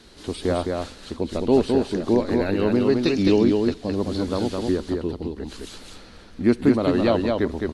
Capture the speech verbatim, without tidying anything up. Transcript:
Esto se, ha, se contrató, se adjudicó en el año dos mil veinte y hoy es cuando lo presentamos porque ya está todo completo. Yo estoy maravillado, ¿por qué? Porque